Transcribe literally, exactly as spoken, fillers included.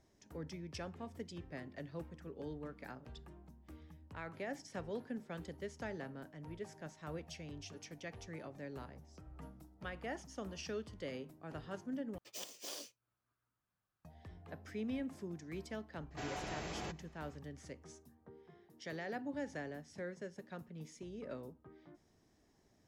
or do you jump off the deep end and hope it will all work out? Our guests have all confronted this dilemma, and we discuss how it changed the trajectory of their lives. My guests on the show today are the husband and wife, a premium food retail company established in two thousand six. Jalal Abu Ghazala serves as the company's C E O,